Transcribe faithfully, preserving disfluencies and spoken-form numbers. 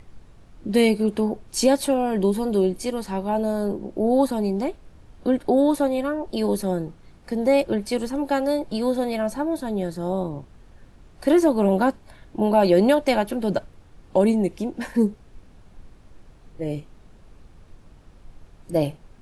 네, 그리고 또 지하철 노선도 을지로 사 가는 오 호선인데 을, 오 호선이랑 이 호선. 근데 을지로 삼 가는 이 호선이랑 삼 호선이어서 그래서 그런가? 뭔가 연령대가 좀 더 어린 느낌? 네. 네.